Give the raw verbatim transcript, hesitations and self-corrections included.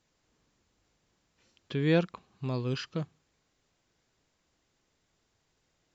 тверк малышка